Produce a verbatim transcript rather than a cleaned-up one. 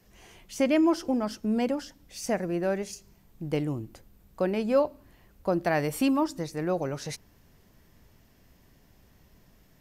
Seremos unos meros servidores de Lund. Con ello contradecimos, desde luego, los